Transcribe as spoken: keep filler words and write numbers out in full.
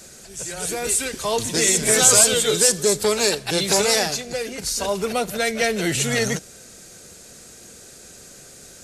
Güzel söylüyor. Kaldı ki güzel söylüyor. Güzel detone. Detone yani. İçinden hiç saldırmak falan gelmiyor. Şuraya bir